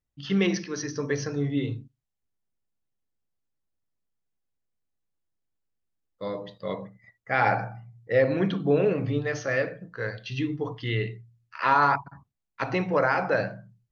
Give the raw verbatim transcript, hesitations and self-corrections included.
Que mês que vocês estão pensando em vir? Top, top. Cara, é muito bom vir nessa época. Te digo porque a, a temporada.